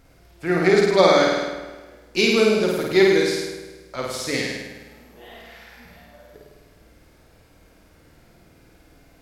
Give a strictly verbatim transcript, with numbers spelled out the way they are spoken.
through his blood, even the forgiveness of sin.